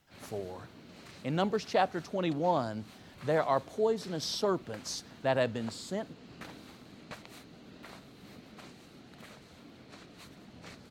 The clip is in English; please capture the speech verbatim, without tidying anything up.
for. In Numbers chapter twenty-one, there are poisonous serpents that have been sent